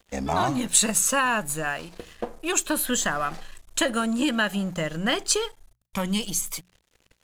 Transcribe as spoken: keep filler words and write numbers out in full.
Nie ma? No nie przesadzaj. Już to słyszałam. Czego nie ma w internecie, to nie istnieje.